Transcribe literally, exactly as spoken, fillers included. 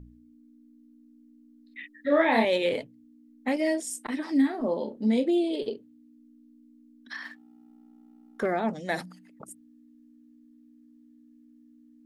Right. I guess I don't know. Maybe girl, I don't know.